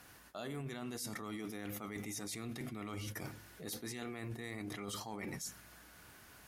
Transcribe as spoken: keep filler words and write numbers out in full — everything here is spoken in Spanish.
Hay un gran desarrollo de alfabetización tecnológica, especialmente entre los jóvenes.